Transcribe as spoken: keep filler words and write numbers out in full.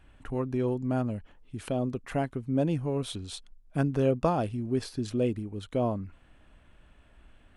Toward the old manor he found the track of many horses, and thereby he wist his lady was gone.